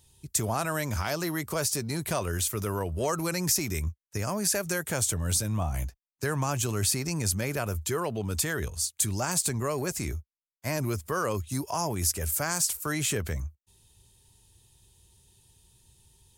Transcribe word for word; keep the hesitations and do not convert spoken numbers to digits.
To honoring highly requested new colors for their award-winning seating, they always have their customers in mind. Their modular seating is made out of durable materials to last and grow with you. And with Burrow, you always get fast, free shipping.